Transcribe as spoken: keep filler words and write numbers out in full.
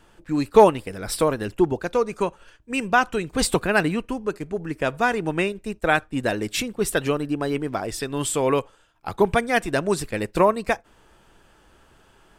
più iconiche della storia del tubo catodico, mi imbatto in questo canale YouTube che pubblica vari momenti tratti dalle cinque stagioni di Miami Vice e non solo, accompagnati da musica elettronica